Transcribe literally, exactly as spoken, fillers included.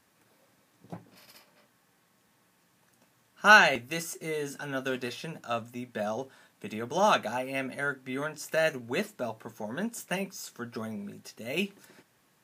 Hi, this is another edition of the Bell Video Blog. I am Eric Bjornstad with Bell Performance. Thanks for joining me today.